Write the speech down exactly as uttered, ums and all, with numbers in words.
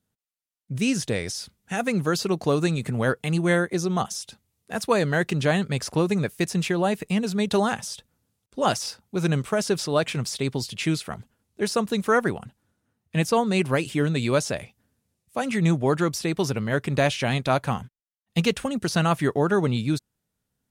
These days, having versatile clothing you can wear anywhere is a must. That's why American Giant makes clothing that fits into your life and is made to last. Plus, with an impressive selection of staples to choose from, there's something for everyone. And it's all made right here in the U S A. Find your new wardrobe staples at American Giant dot com and get twenty percent off your order when you use